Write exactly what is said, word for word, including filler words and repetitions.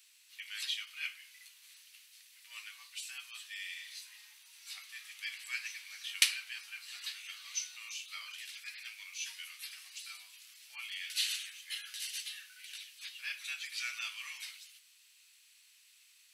και με αξιοπρέπειο. Λοιπόν, εγώ πιστεύω ότι αυτή την περηφάνεια και την αξιοπρέπεια πρέπει να την επεδώσουμε ως λαός, γιατί δεν είναι μόνο συμπληρωτή. Εγώ πιστεύω όλοι οι Έλληνες πρέπει να την ξαναβρούμε.